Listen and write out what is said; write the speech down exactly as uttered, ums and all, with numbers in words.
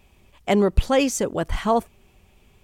and replace it with health